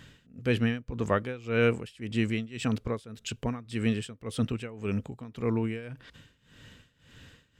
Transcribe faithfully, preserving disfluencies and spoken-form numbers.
weźmiemy pod uwagę, że właściwie dziewięćdziesiąt procent czy ponad dziewięćdziesiąt procent udziału w rynku kontroluje